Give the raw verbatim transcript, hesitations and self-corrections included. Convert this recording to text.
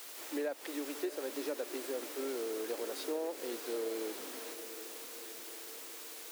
Mais la priorité, ça va être déjà d'apaiser un peu euh, les relations et de